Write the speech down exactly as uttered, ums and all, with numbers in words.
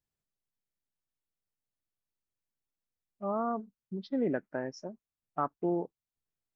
आ, मुझे नहीं लगता ऐसा। आपको